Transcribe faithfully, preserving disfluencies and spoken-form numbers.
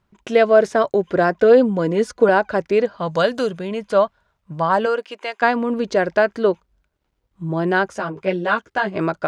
इतल्या वर्सां उपरांतय मनीसकुळाखातीर हबल दुर्बिणीचो वालोर कितें काय म्हूण विचारतात लोक. मनाक सामकें लागता हें म्हाका.